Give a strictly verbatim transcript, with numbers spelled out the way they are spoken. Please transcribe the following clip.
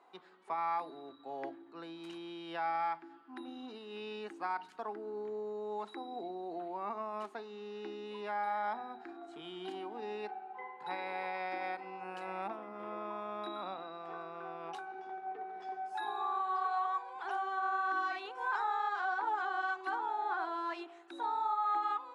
เฝ้ากกเกลียมีศัตรูสู้เสียชีวิตแทนสองเอ๋ยเอ๋ยสอง